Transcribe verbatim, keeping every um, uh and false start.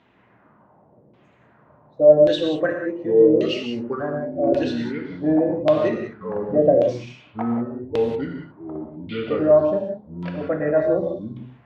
So I'm just opening the Q T H and uh, just viewing on the data image. To the option, open data source.